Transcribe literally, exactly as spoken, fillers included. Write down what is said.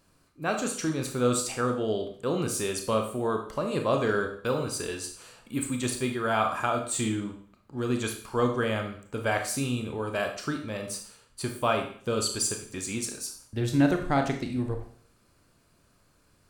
not just treatments for those terrible illnesses, but for plenty of other illnesses. If we just figure out how to really just program the vaccine or that treatment to fight those specific diseases. There's another project that you were